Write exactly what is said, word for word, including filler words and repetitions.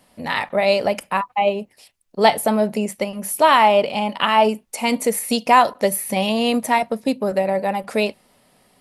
That, right? Like I let some of these things slide and I tend to seek out the same type of people that are going to create